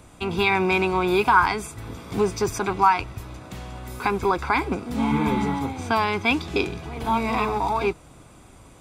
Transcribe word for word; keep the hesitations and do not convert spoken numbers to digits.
Being here and meeting all you guys was just sort of like creme de la creme. Yeah, exactly. So thank you. We love you.